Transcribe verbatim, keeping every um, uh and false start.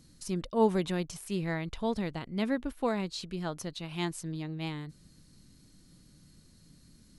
seemed overjoyed to see her and told her that never before had she beheld such a handsome young man.